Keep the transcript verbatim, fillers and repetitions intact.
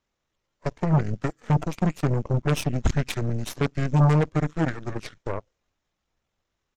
Attualmente è in costruzione un complesso edifici amministrativi nella periferia della città.